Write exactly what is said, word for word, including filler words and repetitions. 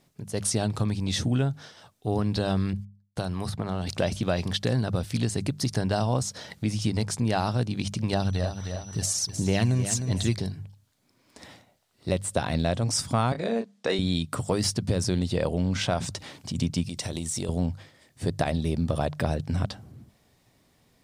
Mit sechs Jahren komme ich in die Schule und ähm, dann muss man auch noch nicht gleich die Weichen stellen, aber vieles ergibt sich dann daraus, wie sich die nächsten Jahre, die wichtigen Jahre der, der, des, des Lernens, Lernens entwickeln. Letzte Einleitungsfrage. Die größte persönliche Errungenschaft, die die Digitalisierung für dein Leben bereitgehalten hat?